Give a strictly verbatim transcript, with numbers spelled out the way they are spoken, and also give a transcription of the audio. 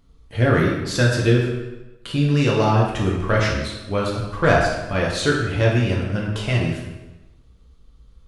Harry, sensitive, keenly alive to impressions, was oppressed by a certain heavy and uncanny